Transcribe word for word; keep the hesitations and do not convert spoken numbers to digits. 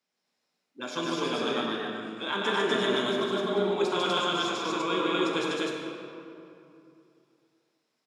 Las ondas de la mañana. Antes de entender cómo estaban las cosas por lo menos,